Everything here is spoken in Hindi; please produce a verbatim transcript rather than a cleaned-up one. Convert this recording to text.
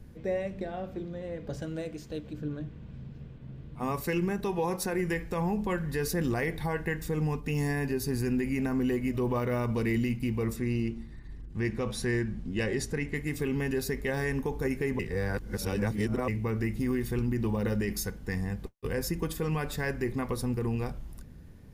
देखते हैं क्या फिल्में पसंद है, किस टाइप की फिल्में? हाँ, फिल्में तो बहुत सारी देखता हूँ, पर जैसे लाइट हार्टेड फिल्म होती हैं, जैसे जिंदगी ना मिलेगी दोबारा, बरेली की बर्फी, वेकअप से, या इस तरीके की फिल्में, जैसे क्या है इनको कई कई एक बार देखी हुई फिल्म भी दोबारा देख सकते हैं, तो ऐसी कुछ फिल्म आज शायद देखना पसंद करूंगा।